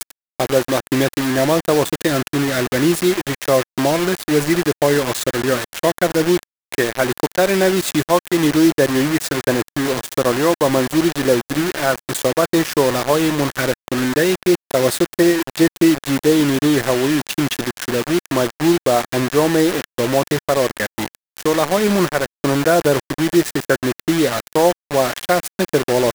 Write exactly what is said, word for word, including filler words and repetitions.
قبل از محکومیت این عمل توسط انتونی البنیزی، ریچارد مارلس وزیر دفاع استرالیا افشا کرده بود که هلیکوپتر نوی سی‌هاک نیروی دریایی سلطنتی استرالیا با منظور جلوگیری از اصابت شعله‌های منحرف کننده‌ای که توسط جت جیده نیروی هوایی چین شلیک شده بود مجبور به انجام اقدامات فرار گردید. شعله‌های منحرف کننده در حدود سیصد متری اطراف و شصت متر بالاتر